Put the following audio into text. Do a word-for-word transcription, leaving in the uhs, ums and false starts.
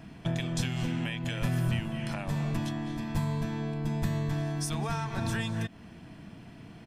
looking to make a few pounds. So I'm a drink.